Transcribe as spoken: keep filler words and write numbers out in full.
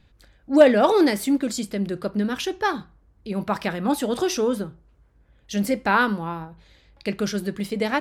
Ou alors on assume que le système de coop ne marche pas, et on part carrément sur autre chose. Je ne sais pas, moi, quelque chose de plus fédérateur.